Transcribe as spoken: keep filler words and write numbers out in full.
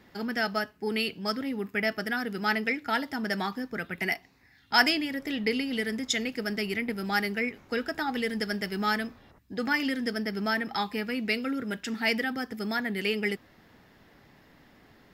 அகமதாபாத், புனே, மதுரை உட்பட பதினாறு விமானங்கள் காலதாமதமாக புறப்பட்டன. அதே நேரத்தில் டெல்லியிலிருந்து சென்னைக்கு வந்த இரண்டு விமானங்கள், கொல்கத்தாவிலிருந்து வந்த விமானம், துபாயிலிருந்து வந்த விமானம் ஆகியவை பெங்களூர் மற்றும் ஹைதராபாத் விமான நிலையங்களுக்கு